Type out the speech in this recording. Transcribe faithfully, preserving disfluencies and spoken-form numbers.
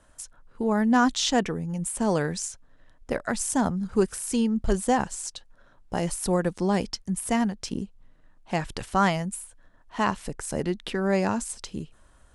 who are not shuddering in cellars. There are some who seem possessed by a sort of light insanity, half defiance, half excited curiosity.